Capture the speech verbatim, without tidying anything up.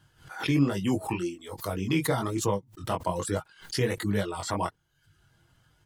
Linnan juhliin, joka niin ikään on iso tapaus, ja sielläkin Ylellä on samat